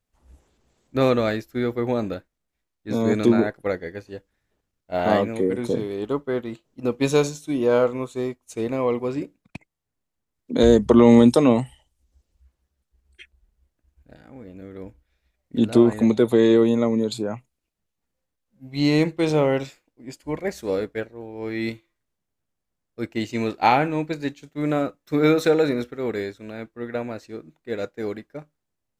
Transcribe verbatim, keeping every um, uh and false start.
No, no, ahí estudió fue Juanda. Yo estudié Ah, en tú. una por acá que hacía. Ah, Ay, ok, no, pero ok. severo, pero ¿y y no piensas estudiar, no sé, cena o algo así? Eh, por el momento no. Ah, bueno, bro. ¿Y Bien la tú, cómo vaina. te fue hoy en la universidad? Bien, pues a ver, hoy estuvo re suave, perro. Hoy, hoy qué hicimos. Ah, no, pues de hecho tuve una, tuve dos evaluaciones, pero breves. Una de programación, que era teórica,